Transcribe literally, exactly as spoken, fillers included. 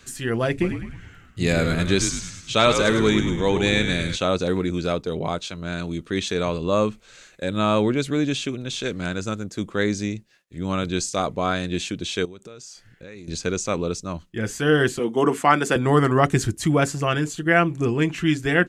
to your liking. Yeah, man. Just shout out to everybody who wrote in, and shout out to everybody who's out there watching, man. We appreciate all the love. And uh, we're just really just shooting the shit, man. There's nothing too crazy. If you want to just stop by and just shoot the shit with us, hey, just hit us up. Let us know. Yes, sir. So go to find us at Northern Ruckus with two S's on Instagram. The link tree's there.